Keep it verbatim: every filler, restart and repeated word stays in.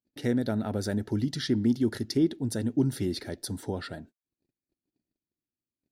käme dann aber seine politische Mediokrität und seine Unfähigkeit zum Vorschein.